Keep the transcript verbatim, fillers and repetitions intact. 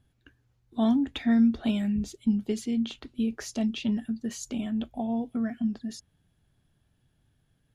Long-term plans envisaged the extension of the stand all around the station.